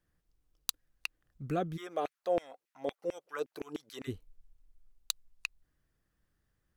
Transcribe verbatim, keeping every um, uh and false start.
Bla bie maton mokong kula troni jene.